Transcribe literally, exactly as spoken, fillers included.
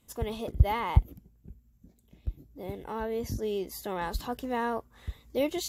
it's going to hit that. Then obviously the storm I was talking about, they're just